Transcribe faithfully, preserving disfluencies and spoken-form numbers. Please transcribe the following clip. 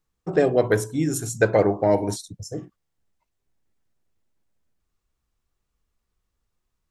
Tem alguma pesquisa? Você se deparou com algo desse tipo assim?